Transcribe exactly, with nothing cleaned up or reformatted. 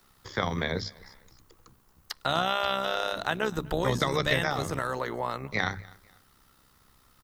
film is. Uh, I know The Boys in the Band was an early one. Yeah.